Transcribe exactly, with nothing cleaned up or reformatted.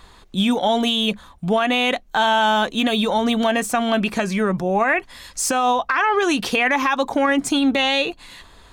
you only wanted, uh, you know, you only wanted someone because you were bored. So I don't really care to have a quarantine bae.